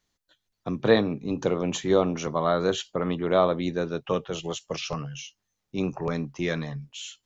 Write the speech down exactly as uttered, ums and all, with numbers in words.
Emprèn intervencions avalades per a millorar la vida de totes les persones, incloent-hi a nens.